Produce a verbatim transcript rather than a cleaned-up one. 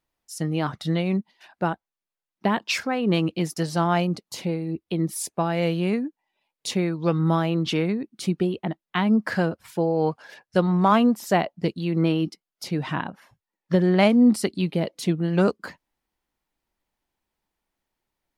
in the afternoon, but that training is designed to inspire you, to remind you, to be an anchor for the mindset that you need to have, the lens that you get to look